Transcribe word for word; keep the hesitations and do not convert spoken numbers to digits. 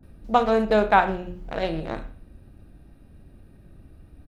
บังเอิญเจอกันอะไรอย่างเงี้ย